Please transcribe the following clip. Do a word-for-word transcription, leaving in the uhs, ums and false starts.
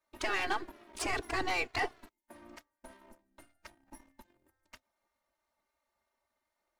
വേണം ചേർക്കാനായിട്ട്.